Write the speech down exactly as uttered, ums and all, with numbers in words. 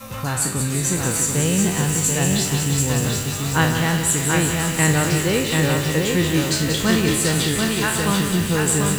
Classical music of Spain and the Spanish-speaking world. I'm Candice Agri, and on today's show, a tribute to twentieth century Catalan composer